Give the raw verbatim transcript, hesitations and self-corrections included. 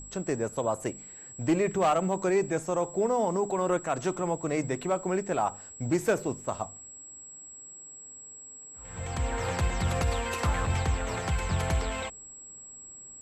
देशवासी दिल्ली ठू आरंभ कर देशर कोण अनुकोणर कार्यक्रम को नहीं देखा मिलता विशेष उत्साह।